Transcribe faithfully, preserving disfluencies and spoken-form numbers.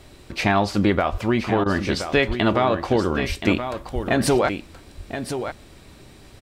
channels to be about three quarter inches thick and about a quarter inch deep. And so, and so.